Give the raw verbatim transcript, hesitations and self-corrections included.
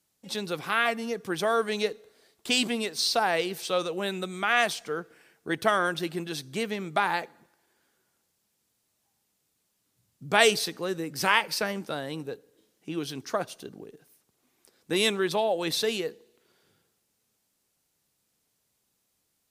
intentions of hiding it, preserving it, keeping it safe so that when the master returns, he can just give him back basically the exact same thing that he was entrusted with. The end result, we see it